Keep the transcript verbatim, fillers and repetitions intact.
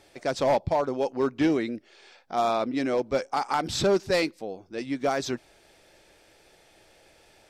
That's all part of what we're doing, um, you know, but I, I'm so thankful that you guys are